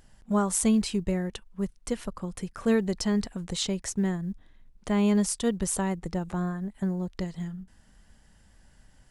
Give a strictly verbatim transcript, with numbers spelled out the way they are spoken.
While Saint Hubert with difficulty cleared the tent of the Sheikh's men, Diana stood beside the divan and looked at him.